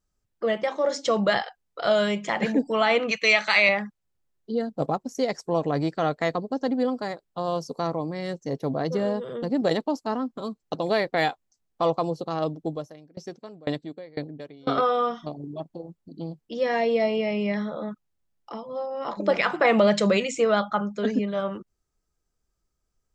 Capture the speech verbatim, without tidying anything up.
Berarti aku harus coba eh, cari buku lain gitu ya Kak ya. Iya, gak apa-apa sih explore lagi. Kalau kayak kamu kan tadi bilang kayak eh, suka romance, ya coba aja. Mm-mm. Lagi banyak kok sekarang. Heeh. Atau enggak ya kayak kalau kamu suka buku bahasa Inggris itu kan banyak juga yang dari Heeh. eh, luar tuh. Mm-mm. Iya iya iya iya. Heeh. Oh, aku pakai Iya. aku pengen banget coba ini sih Welcome to Hyunam.